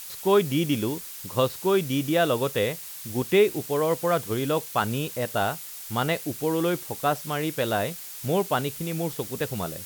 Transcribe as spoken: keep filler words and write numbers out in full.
কৈ দি দিলোঁ ঘচকৈ দি দিয়া লগতে গোটেই ওপৰৰ পৰা ধৰি লওক পানী এটা মানে ওপৰলৈ ফ'কাছ মাৰি পেলাই মোৰ পানীখিনি মোৰ চকুতে সোমালে